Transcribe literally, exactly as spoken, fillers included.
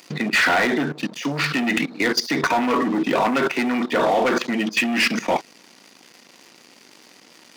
entscheidet die zuständige Ärztekammer über die Anerkennung der arbeitsmedizinischen Fachrichtung.